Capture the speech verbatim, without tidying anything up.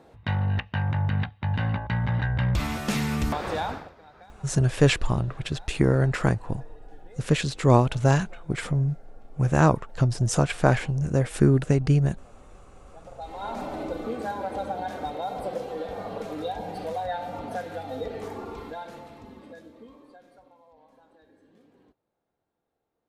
As in a fish pond which is pure and tranquil, the fishes draw to that which from without comes in such fashion that their food they deem it.